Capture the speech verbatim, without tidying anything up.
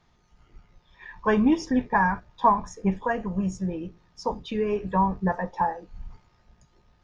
Remus Lupin, Tonks et Fred Weasley sont tués dans la bataille.